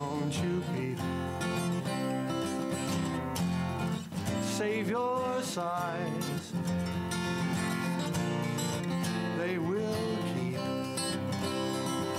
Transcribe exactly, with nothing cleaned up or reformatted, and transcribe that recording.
Won't you please save your sighs? They will keep